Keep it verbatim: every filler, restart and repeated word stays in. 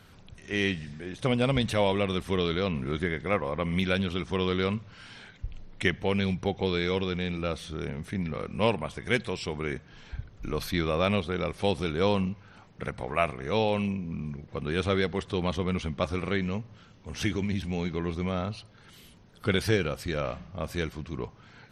Eh, esta mañana me he echado a hablar del Fuero de León. Yo decía que, claro, ahora mil años del Fuero de León, que pone un poco de orden en las, en fin, las normas, decretos sobre los ciudadanos del Alfoz de León, repoblar León, cuando ya se había puesto más o menos en paz el reino, consigo mismo y con los demás, crecer hacia, hacia el futuro.